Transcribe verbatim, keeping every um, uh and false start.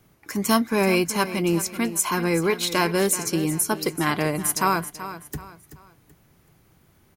Contemporary Japanese prints have a rich diversity in subject matter and style.